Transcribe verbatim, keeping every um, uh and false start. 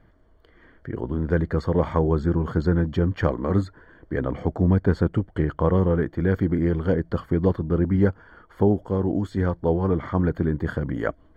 في غضون ذلك صرح وزير الخزانة جيم تشالمرز بأن الحكومة ستبقي قرار الائتلاف بإلغاء التخفيضات الضريبية فوق رؤوسها طوال الحملة الانتخابية،